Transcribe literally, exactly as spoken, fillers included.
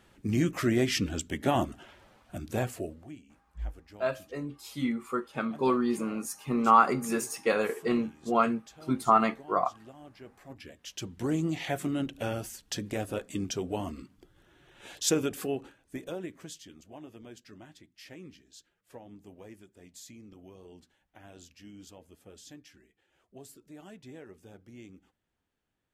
New creation has begun, and therefore we have a job. F and Q, for chemical reasons, cannot exist together in one plutonic rock. Larger project to bring heaven and earth together into one, so that for the early Christians, one of the most dramatic changes from the way that they'd seen the world as Jews of the first century was that the idea of there being